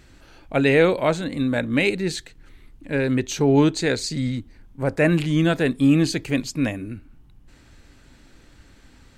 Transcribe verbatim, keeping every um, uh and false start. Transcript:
og lave også en matematisk øh, metode til at sige, hvordan ligner den ene sekvens den anden.